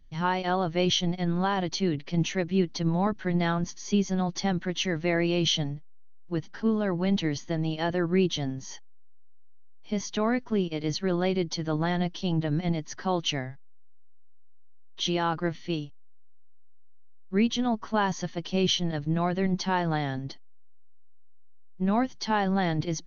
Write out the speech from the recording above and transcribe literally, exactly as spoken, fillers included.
high elevation and latitude contribute to more pronounced seasonal temperature variation, with cooler winters than the other regions. Historically, it is related to the Lanna Kingdom and its culture. Geography. Regional classification of northern Thailand. North Thailand is